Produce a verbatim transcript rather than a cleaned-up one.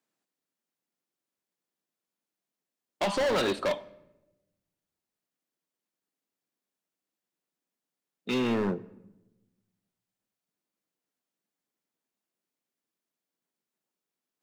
あ、そうなんですか。うん。